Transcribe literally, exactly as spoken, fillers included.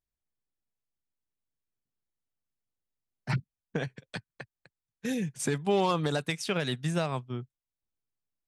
C'est bon, hein, mais la texture, elle est bizarre un peu.